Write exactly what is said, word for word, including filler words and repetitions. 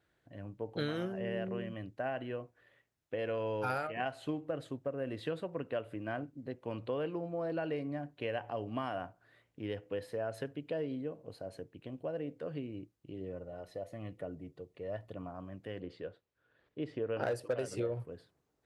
Es un poco más eh, Mm, rudimentario, pero ah, queda súper, súper delicioso porque al final, de, con todo el humo de la leña, queda ahumada y después se hace picadillo, o sea, se pica en cuadritos y, y de verdad se hace en el caldito. Queda extremadamente delicioso. Y sirve ah, es mucho verde parecido. después.